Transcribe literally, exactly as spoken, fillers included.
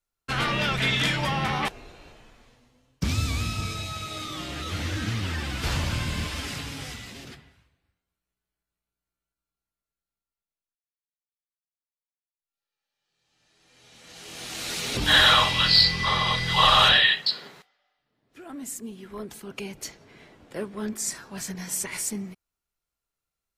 Promise me you won't forget. There once was an assassin